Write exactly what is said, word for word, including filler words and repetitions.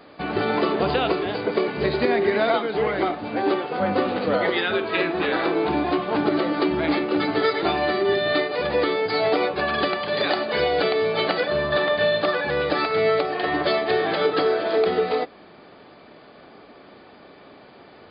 Watch out, man. Hey, Stan, get out of his way. I'll give you another chance here.